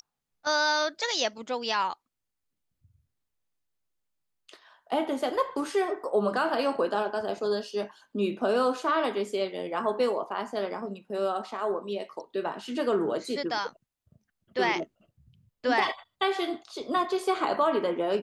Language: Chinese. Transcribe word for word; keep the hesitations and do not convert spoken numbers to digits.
呃，这个也不重要。哎，等一下，那不是我们刚才又回到了刚才说的是女朋友杀了这些人，然后被我发现了，然后女朋友要杀我灭口，对吧？是这个逻辑，对不对？是的，对不对？对对。但但是这那这些海报里的人